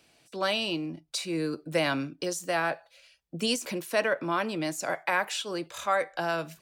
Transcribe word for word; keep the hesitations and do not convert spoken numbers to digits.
explain to them is that these Confederate monuments are actually part of